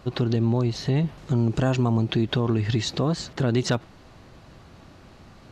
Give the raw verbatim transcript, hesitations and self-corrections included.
Alături de Moise, în preajma Mântuitorului Hristos, tradiția